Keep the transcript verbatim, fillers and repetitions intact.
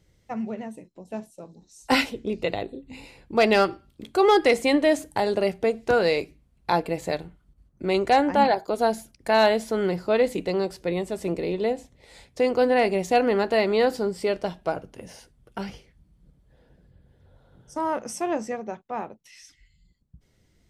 Tan buenas esposas somos. Ay, literal. Bueno, ¿cómo te sientes al respecto de a crecer? Me encanta, Ay, las cosas cada vez son mejores y tengo experiencias increíbles. Estoy en contra de crecer, me mata de miedo, son ciertas partes. Ay, so- solo ciertas partes.